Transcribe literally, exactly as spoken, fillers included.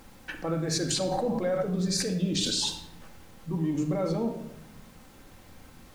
para a decepção completa dos esquerdistas. Domingos Brazão